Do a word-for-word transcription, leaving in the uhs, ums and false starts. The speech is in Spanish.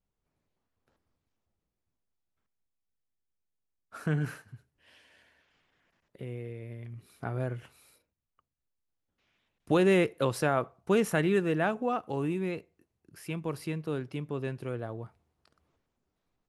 Eh, a ver, puede, o sea, ¿puede salir del agua o vive cien por ciento del tiempo dentro del agua?